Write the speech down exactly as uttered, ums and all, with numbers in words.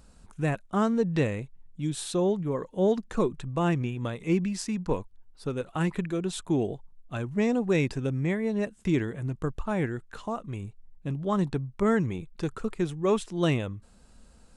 that on the day you sold your old coat to buy me my A B C book so that I could go to school, I ran away to the Marionette Theater and the proprietor caught me and wanted to burn me to cook his roast lamb.